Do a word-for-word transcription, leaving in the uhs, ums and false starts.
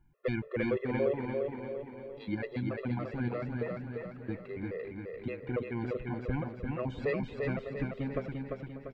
Pero creo que si hay más más adelante de que creo que no sé, no sé, no sé quién pasa, quién pasa, quién pasa.